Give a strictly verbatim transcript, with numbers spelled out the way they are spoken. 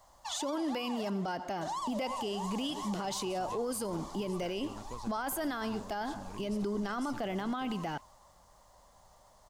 ಶೋನ್ಬೇನ್ ಎಂಬಾತ ಇದಕ್ಕೆ ಗ್ರೀಕ್ ಭಾಷೆಯ ಓಝೋನ್ ಎಂದರೆ ವಾಸನಾಯುತ ಎಂದು ನಾಮಕರಣ ಮಾಡಿದ.